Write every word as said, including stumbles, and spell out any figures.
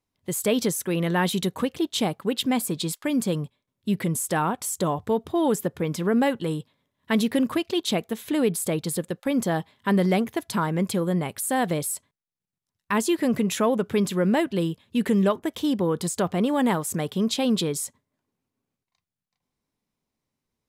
The status screen allows you to quickly check which message is printing. You can start, stop or pause the printer remotely, and you can quickly check the fluid status of the printer and the length of time until the next service. As you can control the printer remotely, you can lock the keyboard to stop anyone else making changes.